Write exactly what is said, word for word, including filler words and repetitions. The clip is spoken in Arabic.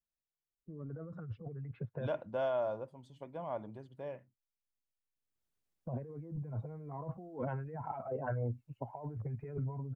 ولا ده مثلا شغل ليك شفتات؟ لا، ده ده في مستشفى الجامعه الامتياز بتاعي. غريبة جدا، عشان أنا اللي أعرفه يعني ليا ح- يعني صحابي في امتياز برضه